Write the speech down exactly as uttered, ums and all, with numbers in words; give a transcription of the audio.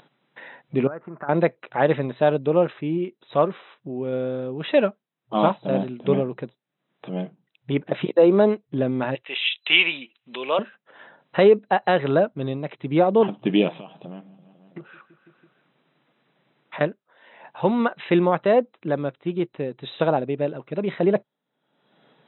دلوقتي انت عندك عارف ان سعر الدولار فيه صرف و- وشراء، اه صح؟ سعر تمام الدولار تمام وكده تمام بيبقى فيه دايما لما هتشتري دولار هيبقى اغلى من انك تبيع دولار. هتبيع صح تمام حلو. هم في المعتاد لما بتيجي ت- تشتغل على باي بال او كده بيخلي لك